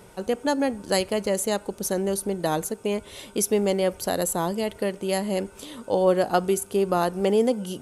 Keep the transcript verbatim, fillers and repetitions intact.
डालते हैं। अपना अपना जायका जैसे आपको पसंद है उसमें डाल सकते हैं। इसमें मैंने अब सारा साग ऐड कर दिया है और अब इसके बाद मैंने ना